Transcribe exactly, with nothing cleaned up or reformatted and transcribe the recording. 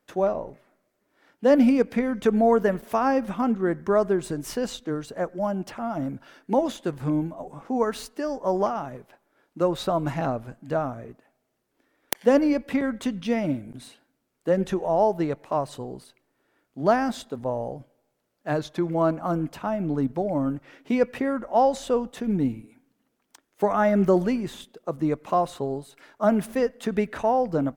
twelve. Then he appeared to more than five hundred brothers and sisters at one time, most of whom who are still alive, though some have died. Then he appeared to James, then to all the apostles. Last of all, as to one untimely born, he appeared also to me. For I am the least of the apostles, unfit to be called an